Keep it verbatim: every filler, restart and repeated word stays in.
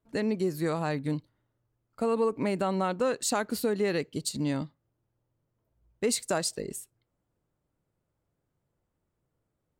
semtlerini geziyor her gün. Kalabalık meydanlarda şarkı söyleyerek geçiniyor. Beşiktaş'tayız.